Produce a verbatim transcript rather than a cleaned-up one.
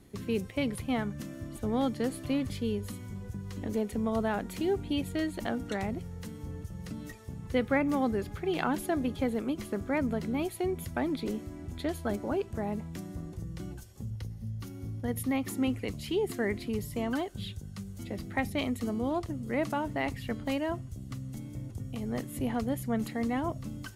We feed pigs ham, so we'll just do cheese. I'm going to mold out two pieces of bread. The bread mold is pretty awesome because it makes the bread look nice and spongy, just like white bread. Let's next make the cheese for a cheese sandwich. Just press it into the mold, rip off the extra Play-Doh, and let's see how this one turned out.